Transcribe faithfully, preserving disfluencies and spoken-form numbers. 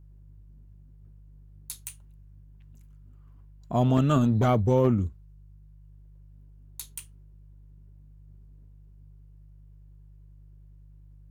Ọmọ náà ń gbá bọ́ọ̀lù.